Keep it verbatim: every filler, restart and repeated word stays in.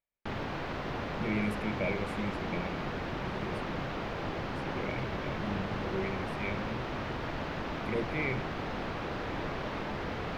Le viene escrita algo así en su canal. Lo viene diciendo. Creo que